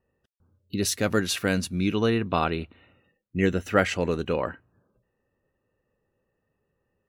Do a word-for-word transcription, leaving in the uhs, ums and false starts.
he discovered his friend's mutilated body near the threshold of the door.